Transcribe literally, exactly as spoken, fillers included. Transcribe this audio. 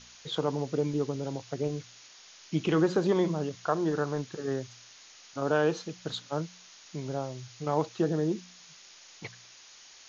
Eso lo hemos aprendido cuando éramos pequeños. Y creo que ese ha sido mi mayor cambio realmente. Ahora es personal, un gran, una hostia que me di.